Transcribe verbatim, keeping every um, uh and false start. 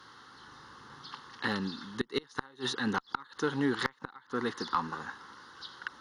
En dit eerste huis is en daarachter, nu recht daarachter, ligt het andere.